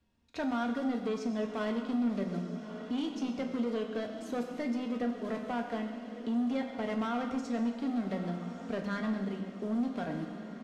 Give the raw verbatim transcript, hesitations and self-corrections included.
മാർഗനിർദ്ദേശങ്ങൾ പാലിക്കുന്നുണ്ടെന്നും ഈ ചീറ്റപ്പുലികൾക്ക് സ്വസ്ഥ ജീവിതം ഉറപ്പാക്കാൻ ഇന്ത്യ പരമാവധി ശ്രമിക്കുന്നുണ്ടെന്നും പ്രധാനമന്ത്രി ഊന്നിപ്പറഞ്ഞു.